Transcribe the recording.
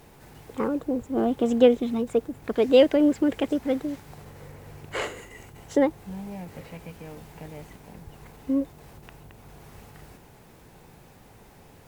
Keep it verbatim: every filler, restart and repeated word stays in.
А вот мы sobie jakieś gielki, że najpierw to продаю, то ему смутка ты продаю. Что? Ну нет, это человек, как я в колесе там.